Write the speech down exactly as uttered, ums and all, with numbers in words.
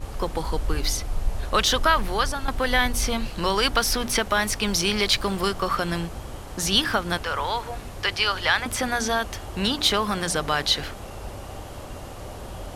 похопився. От шукав воза на полянці, воли пасуться панським зіллячком викоханим. З'їхав на дорогу, тоді оглянеться назад, нічого не забачив.